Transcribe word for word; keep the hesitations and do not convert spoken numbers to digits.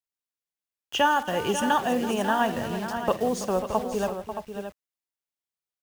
Java is not only an island, but also a popular